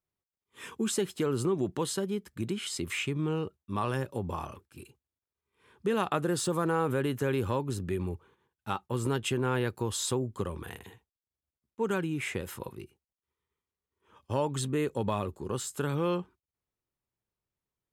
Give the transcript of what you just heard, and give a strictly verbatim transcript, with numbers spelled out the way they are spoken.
Už se chtěl znovu posadit, když si všiml malé obálky. Byla adresovaná veliteli Hawksbymu a označená jako soukromé. Podal ji šéfovi. Hawksby obálku roztrhl